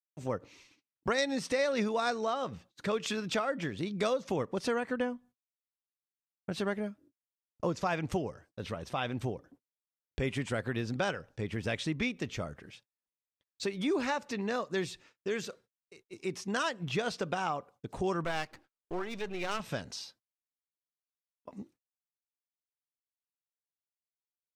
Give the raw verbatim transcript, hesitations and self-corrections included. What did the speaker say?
for it. Brandon Staley, who I love, is coach of the Chargers. He goes for it. What's their record now? What's their record now? Oh, it's five and four. That's right. It's five and four. Patriots record isn't better. Patriots actually beat the Chargers. So you have to know there's there's it's not just about the quarterback or even the offense.